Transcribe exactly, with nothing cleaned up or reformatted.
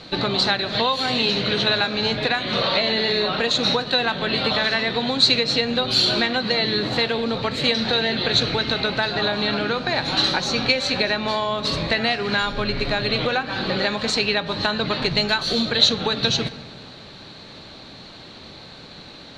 El comisario Hogan e incluso de la ministra, el presupuesto de la política agraria común sigue siendo menos del cero coma uno por ciento del presupuesto total de la Unión Europea. Así que si queremos tener una política agrícola tendremos que seguir apostando porque tenga un presupueto suficiente.